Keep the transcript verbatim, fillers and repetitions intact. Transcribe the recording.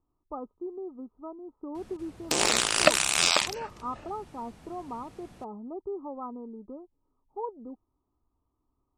પશ્ચિમી વિશ્વની શોધ વિશે વાંચતો અને આપણા શાસ્ત્રોમાં તે પહેલેથી હોવાને લીધે હું દુઃખ